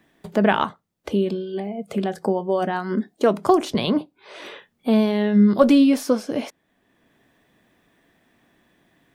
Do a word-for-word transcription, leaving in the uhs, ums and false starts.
jättebra till, till att gå våran jobbcoachning. Um, och det är ju så